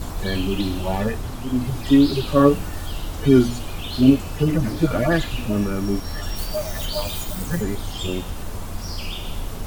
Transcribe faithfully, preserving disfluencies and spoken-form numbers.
and the reason why it didn't compete with the car, because when it came down to it, I actually found that it was